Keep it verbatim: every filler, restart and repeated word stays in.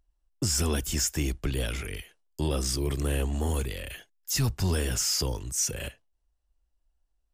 Золотистые пляжи, лазурное море, теплое солнце.